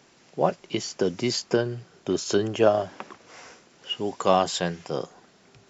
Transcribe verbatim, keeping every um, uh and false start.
what is the distance to Senja Soka Centre